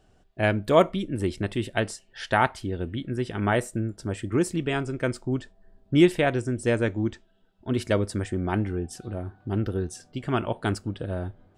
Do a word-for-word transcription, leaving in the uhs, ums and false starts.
Ähm, dort bieten sich natürlich als Starttiere, bieten sich am meisten, zum Beispiel Grizzlybären sind ganz gut, Nilpferde sind sehr, sehr gut und ich glaube zum Beispiel Mandrills oder Mandrills, die kann man auch ganz gut äh,